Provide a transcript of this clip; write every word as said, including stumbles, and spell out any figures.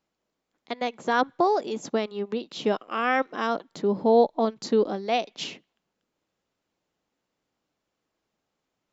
An example is when you reach your arm out to hold onto a ledge.